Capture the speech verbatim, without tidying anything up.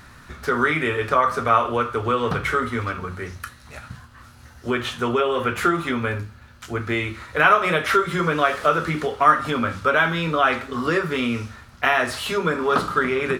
to read it, it talks about what the will of a true human would be. Yeah. Which the will of a true human would be, and I don't mean a true human like other people aren't human, but I mean like living as human was created